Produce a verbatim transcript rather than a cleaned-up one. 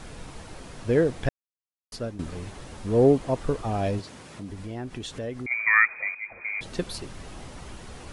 There Peggy suddenly rolled up her eyes and began to stagger tipsy.